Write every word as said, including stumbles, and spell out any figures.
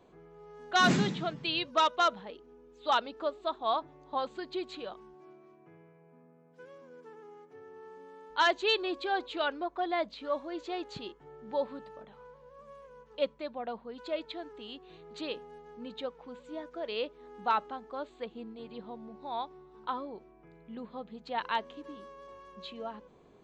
कांदुछंती बापा भाई स्वामी को सह हसुची झियो। आज निज जन्म कला झियो होई जाइछि बहुत बड़ एते बड़ होई जाइछंती जे निज खुशिया करे बापा सेही निरीह मुह आउ लुह भिजा आखि भी झियो